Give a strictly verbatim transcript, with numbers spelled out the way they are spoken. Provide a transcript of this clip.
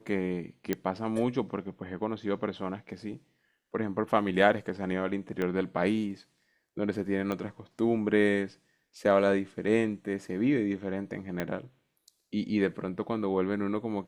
que, que pasa mucho porque pues he conocido personas que sí, por ejemplo familiares que se han ido al interior del país, donde se tienen otras costumbres, se habla diferente, se vive diferente en general. Y, y de pronto cuando vuelven uno como